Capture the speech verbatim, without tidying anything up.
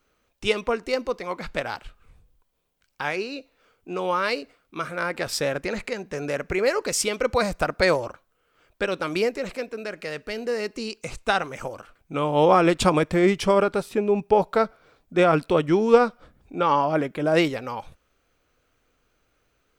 Tiempo al tiempo tengo que esperar. Ahí no hay más nada que hacer. Tienes que entender, primero, que siempre puedes estar peor. Pero también tienes que entender que depende de ti estar mejor. No, vale, chamo, este bicho ahora está haciendo un podcast de autoayuda. No, vale, que ladilla, no.